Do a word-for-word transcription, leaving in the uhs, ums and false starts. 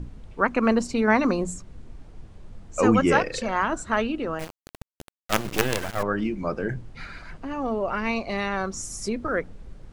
recommend us to your enemies. So oh, what's yeah. up, Chaz? How you doing? I'm good. How are you, Mother? Oh, I am super